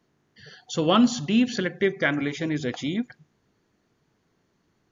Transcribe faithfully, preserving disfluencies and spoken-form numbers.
So once deep selective cannulation is achieved,